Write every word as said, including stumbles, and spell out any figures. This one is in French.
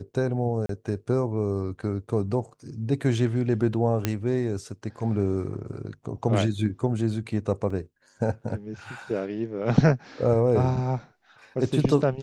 tellement été peur euh, que, que- donc dès que j'ai vu les Bédouins arriver, euh, c'était comme le co- comme Ouais, Jésus, comme Jésus qui est apparu. le Messie qui arrive. Ah ouais. Ah, ouais, Et c'est tu te juste un